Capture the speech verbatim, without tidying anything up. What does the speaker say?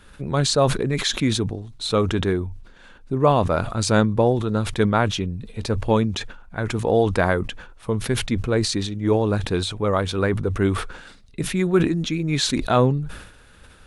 myself inexcusable so to do, the rather as I am bold enough to imagine it a point out of all doubt from fifty places in your letters where I to labour the proof, if you would ingeniously own